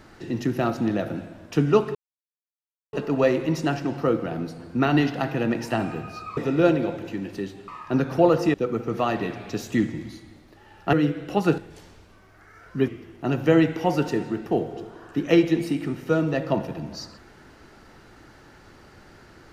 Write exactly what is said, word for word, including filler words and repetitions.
in two thousand eleven to look at the way international programmes managed academic standards, the learning opportunities and the quality that were provided to students. A very positive and a very positive report. The agency confirmed their confidence